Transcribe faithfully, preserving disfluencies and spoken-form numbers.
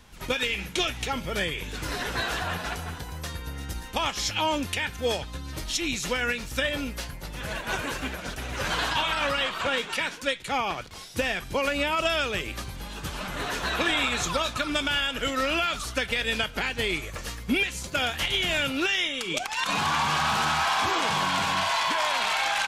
but in good company. Posh on catwalk, she's wearing thin. R A play Catholic card, they're pulling out early. Please welcome the man who loves to get in a paddy, Mister Ian Lee.